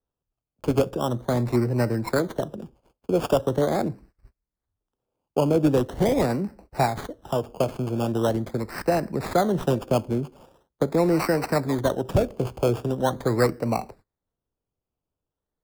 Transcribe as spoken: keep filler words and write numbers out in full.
to get on a plan G with another insurance company. So they're stuck with their N. Well, maybe they can pass health questions and underwriting to an extent with some insurance companies, but the only insurance companies that will take this person want to rate them up.